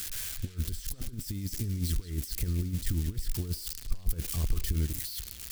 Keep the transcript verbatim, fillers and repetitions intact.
where discrepancies in these rates can lead to riskless profit opportunities.